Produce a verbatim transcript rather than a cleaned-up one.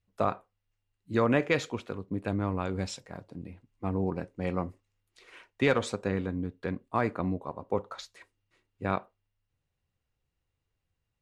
Mutta jo ne keskustelut, mitä me ollaan yhdessä käyty, niin mä luulen, että meillä on tiedossa teille nyt aika mukava podcasti. Ja